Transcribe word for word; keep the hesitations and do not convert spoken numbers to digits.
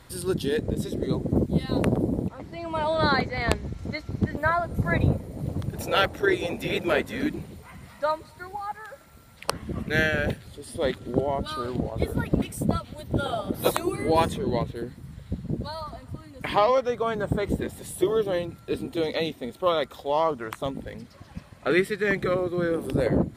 This is legit. This is real. Yeah. I'm seeing with my own eyes, and this does not look pretty. It's not pretty indeed, my dude. Dumpster water? Nah, just like water, well, water. It's like mixed up with the That's sewers. Water, water. Well, including the sewers. How are they going to fix this? The sewers aren't, isn't doing anything. It's probably like clogged or something. At least it didn't go all the way over there.